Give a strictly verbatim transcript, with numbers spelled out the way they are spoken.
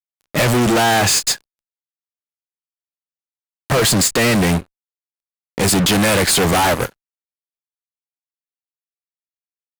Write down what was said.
every last person standing is a genetic survivor.